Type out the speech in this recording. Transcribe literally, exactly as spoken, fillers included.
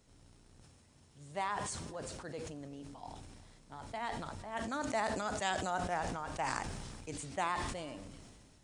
That's what's predicting the meatball. Not that, not that, not that, not that, not that, not that. It's that thing.